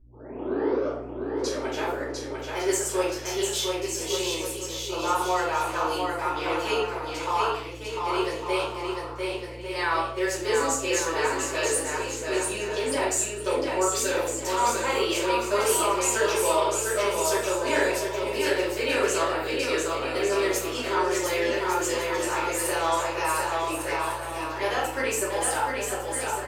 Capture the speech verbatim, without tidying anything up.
too much effort, too much effort. And this is going to teach these machines a lot more about how we communicate, talk, and even think, and even think. Now, there's a business case for that because if you index the works of Tom Petty and make those songs searchable, and you search the lyrics, these are the videos on the videos on it. And then there's the e-commerce layer that comes in, which is I can sell that. Now, that's pretty simple stuff. Pretty simple stuff.